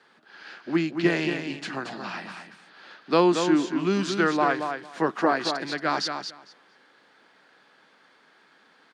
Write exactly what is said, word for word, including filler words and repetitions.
we gain eternal life. Those who lose their life for Christ in the gospel.